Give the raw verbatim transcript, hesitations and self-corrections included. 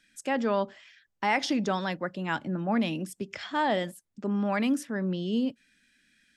schedule, I actually don't like working out in the mornings because the mornings for me